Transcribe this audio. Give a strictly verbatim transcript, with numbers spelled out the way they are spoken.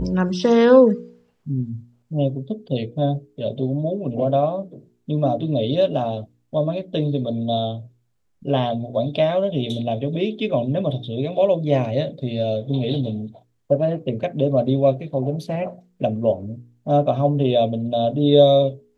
Làm sao? Ừ. Nghe cũng thích thiệt ha, giờ tôi cũng muốn mình qua đó, nhưng mà tôi nghĩ á là qua marketing thì mình à, làm một quảng cáo đó thì mình làm cho biết, chứ còn nếu mà thật sự gắn bó lâu dài á thì ờ, tôi nghĩ là mình phải phải tìm cách để mà đi qua cái khâu giám sát, làm luận. Ờ, còn không thì ờ, mình ờ, đi ờ,